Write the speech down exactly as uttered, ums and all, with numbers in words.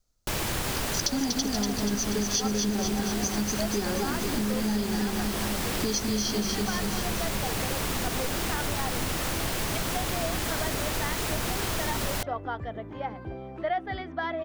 Wczoraj czytałam po raz pierwszy Rożynowna w stacji diary Emila Lejna. Jeśli się się चौंका कर रख दिया है। दरअसल इस बार